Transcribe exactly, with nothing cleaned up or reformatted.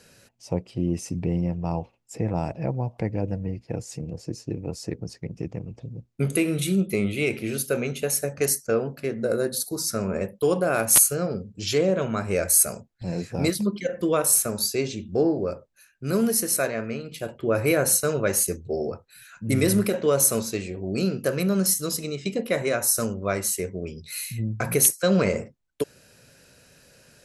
Só que esse bem é mal. Sei lá, é uma pegada meio que assim. Não sei se você conseguiu entender muito bem. Entendi, entendi. É que justamente essa é a questão que, da, da discussão. É toda a ação gera uma reação. É, exato. Mesmo que a tua ação seja boa, não necessariamente a tua reação vai ser boa. E mesmo Uhum, que a tua ação seja ruim, também não, nece- não significa que a reação vai ser ruim. A uhum, questão é